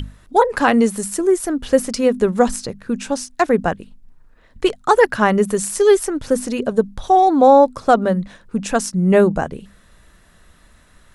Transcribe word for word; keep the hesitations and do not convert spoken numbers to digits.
One kind is the silly simplicity of the rustic who trusts everybody. The other kind is the silly simplicity of the Pall Mall clubman who trusts nobody.